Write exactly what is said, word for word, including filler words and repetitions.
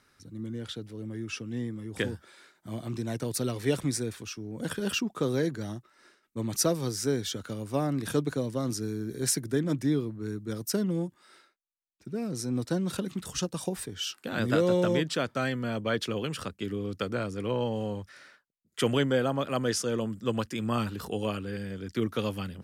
אז אני מניח שהדברים היו שונים, היו כן. חו... המדינה הייתה רוצה להרוויח מזה איפשהו. איך, איכשהו כרגע, במצב הזה, שהקרוון, לחיות בקרוון, זה עסק די נדיר בארצנו, אתה יודע, זה נותן חלק מתחושת החופש. כן, אתה, לא... אתה תמיד שעתיים מהבית של ההורים שלך, כאילו, אתה יודע, זה לא... כשאומרים למה, למה ישראל לא, לא מתאימה לכאורה לטיול קרוונים.